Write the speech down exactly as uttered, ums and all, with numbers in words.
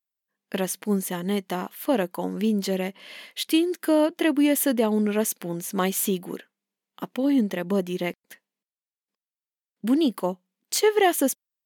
răspunse Aneta, fără convingere, știind că trebuie să dea un răspuns mai sigur. Apoi întrebă direct. Bunico, ce vrea să